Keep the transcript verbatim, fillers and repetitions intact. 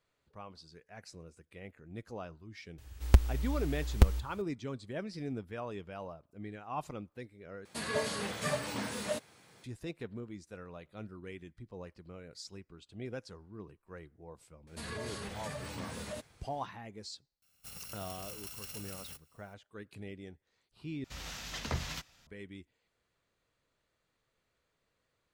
Promises are excellent as the ganker, Nikolai Lushin. I do want to mention, though, Tommy Lee Jones, if you haven't seen In the Valley of Ella, I mean, often I'm thinking, or if you think of movies that are like underrated, people like to, you know, sleepers. To me, that's a really great war film. And it's a really powerful film. Paul Haggis, uh, who of course won the Oscar for Crash, great Canadian. He, baby.